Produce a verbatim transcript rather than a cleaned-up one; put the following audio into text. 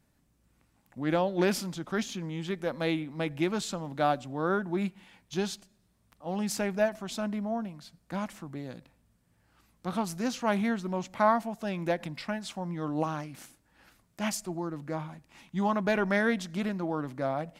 We don't listen to Christian music that may, may give us some of God's Word. We just only save that for Sunday mornings. God forbid. Because this right here is the most powerful thing that can transform your life. That's the Word of God. You want a better marriage? Get in the Word of God.